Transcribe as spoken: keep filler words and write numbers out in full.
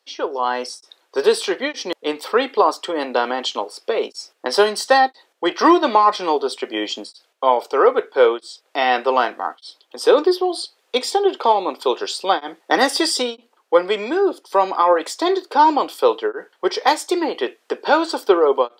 visualize the distribution in three plus two n dimensional space. And so instead, we drew the marginal distributions of the robot pose and the landmarks. And so this was extended Kalman filter SLAM. And as you see, when we moved from our extended Kalman filter, which estimated the pose of the robot